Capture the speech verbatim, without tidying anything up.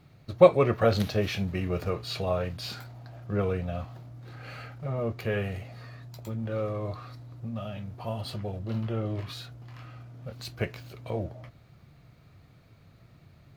What would a presentation be without slides? Really now. Okay, window, nine possible windows. Let's pick, th oh.